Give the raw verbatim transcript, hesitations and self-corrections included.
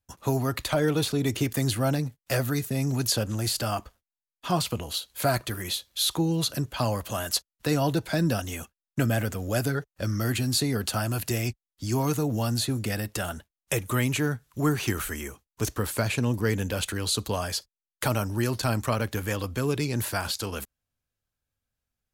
who work tirelessly to keep things running, everything would suddenly stop. Hospitals, factories, schools, and power plants, they all depend on you. No matter the weather, emergency, or time of day, you're the ones who get it done. At Grainger, we're here for you with professional-grade industrial supplies. Count on real-time product availability and fast delivery.